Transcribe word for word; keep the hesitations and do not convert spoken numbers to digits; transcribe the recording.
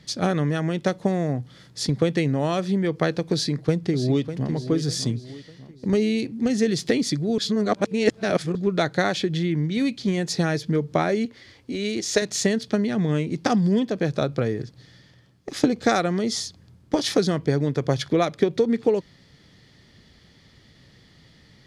Ah, não, minha mãe está com cinquenta e nove e meu pai está com cinquenta e oito, cinquenta e oito, uma coisa assim. Mas, mas eles têm seguro? Se não é seguro da Caixa de mil e quinhentos reais para meu pai e setecentos para minha mãe. E está muito apertado para eles. Eu falei, cara, mas posso te fazer uma pergunta particular? Porque eu estou me colocando...